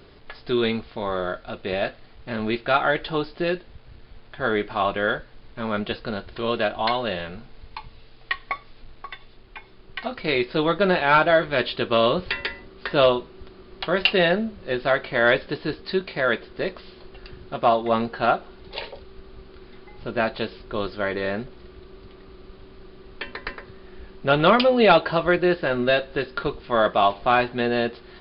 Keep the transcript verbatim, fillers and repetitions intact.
stewing for a bit, and we've got our toasted curry powder, and I'm just going to throw that all in. Okay, so we're going to add our vegetables. So first in is our carrots. This is two carrot sticks, about one cup. So that just goes right in. Now normally I'll cover this and let this cook for about five minutes,